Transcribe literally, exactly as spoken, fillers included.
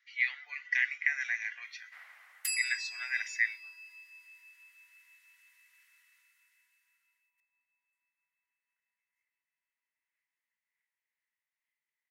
Región volcánica de la Garrocha, en la zona de la selva.